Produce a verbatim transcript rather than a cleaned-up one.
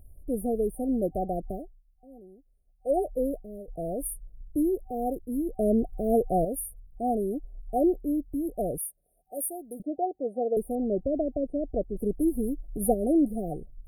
Preservation metadata आणि ओ ए I S, P R E M I S आणि N E T S असे digital preservation मेटाडाटाच्या प्रतिकृतीही जाणून घ्याल.